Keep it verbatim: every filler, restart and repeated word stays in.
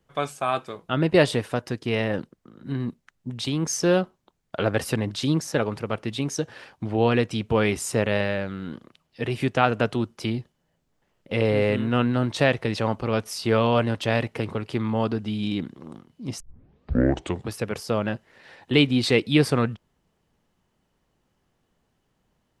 passato. A me piace il fatto che mh, Jinx, la versione Jinx, la controparte Jinx, vuole tipo essere mh, rifiutata da tutti e Mhm. non, non cerca, diciamo, approvazione o cerca in qualche modo di mh, ist- queste persone. Lei dice: Io sono